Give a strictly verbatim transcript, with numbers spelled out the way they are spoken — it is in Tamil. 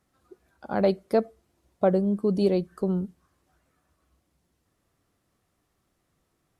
அடைக்கப் படுங்குதிரைக்கும்